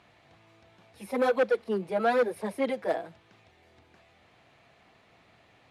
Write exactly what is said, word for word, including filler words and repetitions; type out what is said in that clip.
貴様ごときに邪魔などさせるか。